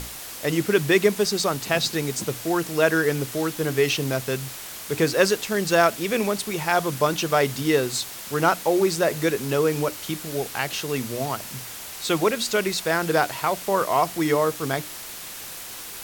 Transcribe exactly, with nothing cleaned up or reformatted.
and you put a big emphasis on testing. It's the fourth letter in the fourth innovation method, because as it turns out, even once we have a bunch of ideas, we're not always that good at knowing what people will actually want. So what have studies found about how far off we are from act-